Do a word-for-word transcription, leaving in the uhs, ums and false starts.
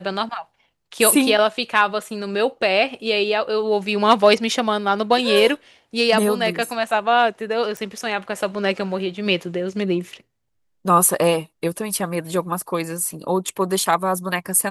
normal. Que, eu- que Sim, ela ficava assim no meu pé, e aí eu, eu ouvia uma voz me chamando lá no banheiro, e aí a meu boneca Deus. começava, entendeu? Eu sempre sonhava com essa boneca, eu morria de medo, Deus me livre. Nossa, é, eu também tinha medo de algumas coisas, assim. Ou, tipo, eu deixava as bonecas